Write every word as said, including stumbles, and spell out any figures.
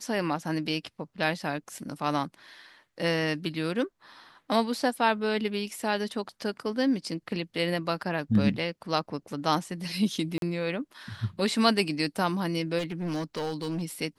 sayılmaz. Hani bir iki popüler şarkısını falan e, biliyorum. Ama bu sefer böyle bilgisayarda çok takıldığım için kliplerine bakarak Hı hı. böyle kulaklıkla dans ederek dinliyorum. Hoşuma da gidiyor. Tam hani böyle bir modda olduğumu